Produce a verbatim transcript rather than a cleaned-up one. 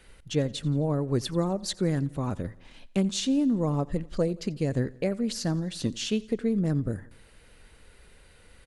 Judge Moore was Rob's grandfather, and she and Rob had played together every summer since she could remember.